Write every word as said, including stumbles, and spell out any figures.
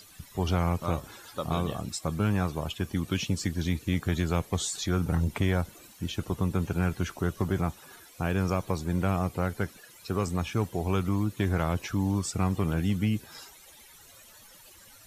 pořád a, a, stabilně. a stabilně a zvláště ty útočníci, kteří chtějí každý zápas střílet branky a když je potom ten trenér trošku jakoby na, na jeden zápas vyndá a tak, tak třeba z našeho pohledu těch hráčů se nám to nelíbí.